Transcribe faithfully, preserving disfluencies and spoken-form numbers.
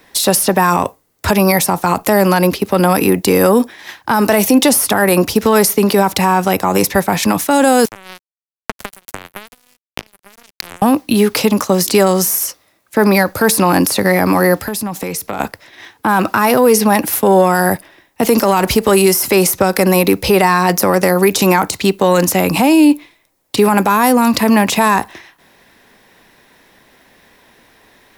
It's just about putting yourself out there and letting people know what you do. Um, but I think just starting, people always think you have to have like all these professional photos. You can close deals from your personal Instagram or your personal Facebook. Um, I always went for, I think a lot of people use Facebook and they do paid ads, or they're reaching out to people and saying, hey, do you want to buy? Long time no chat.